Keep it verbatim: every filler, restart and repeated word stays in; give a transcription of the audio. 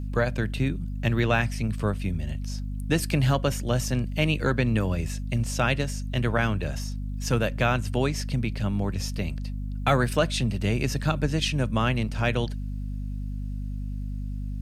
breath or two, and relaxing for a few minutes. This can help us lessen any urban noise inside us and around us, so that God's voice can become more distinct. Our reflection today is a composition of mine entitled